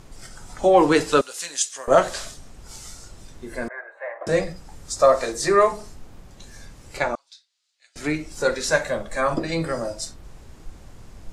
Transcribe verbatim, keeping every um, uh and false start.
whole width of the finished product. You can do the same thing. Start at zero, count every thirty seconds, count the increments.